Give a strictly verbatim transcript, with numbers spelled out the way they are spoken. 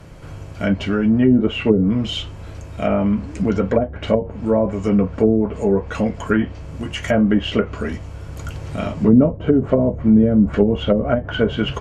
and to renew the swims um, with a black top rather than a board or a concrete, which can be slippery. Uh, we're not too far from the M four, so access is